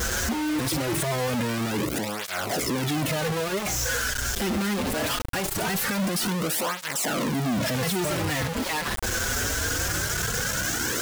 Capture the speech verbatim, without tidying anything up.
This might fall under like legend category. It might, but I've, I've heard this one before, so mm-hmm. it's in there. Yeah.